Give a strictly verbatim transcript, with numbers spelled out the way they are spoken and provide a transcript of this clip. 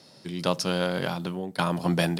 dat uh, ja, de woonkamer een bende